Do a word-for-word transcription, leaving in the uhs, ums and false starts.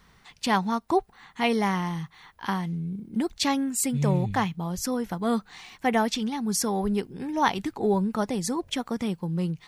trà hoa cúc hay là à, nước chanh, sinh tố, ừ. cải bó xôi và bơ. Và đó chính là một số những loại thức uống có thể giúp cho cơ thể của mình